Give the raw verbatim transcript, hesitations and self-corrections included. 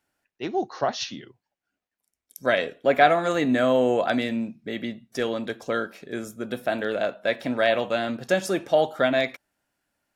they will crush you. Right. Like, I don't really know. I mean, maybe Dylan DeClercq is the defender that, that can rattle them. Potentially Paul Krennic.